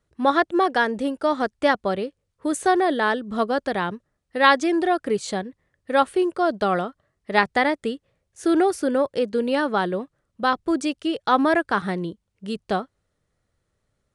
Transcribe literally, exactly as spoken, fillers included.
ମହାତ୍ମା ଗାନ୍ଧୀଙ୍କ ହତ୍ୟା ପରେ ହୁସନଲାଲ ଭଗତରାମ, ରାଜେନ୍ଦ୍ର କ୍ରିଶନ, ରଫିଙ୍କ ଦଳ ରାତାରାତି 'ସୁନୋ ସୁନୋ ଏ ଦୁନିଆୱାଲୋଁ, ବାପୁଜୀ କି ଅମର କାହାନୀ' ଗୀତ